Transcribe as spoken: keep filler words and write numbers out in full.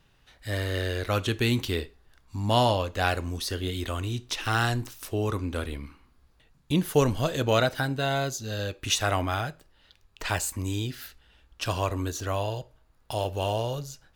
راجع به این که ما در موسیقی ایرانی چند فرم داریم. این فرم ها عبارتند از پیشترآمد، تصنیف، چهار مضراب، آواز